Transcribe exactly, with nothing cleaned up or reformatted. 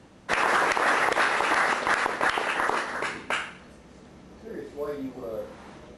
Curious why you uh,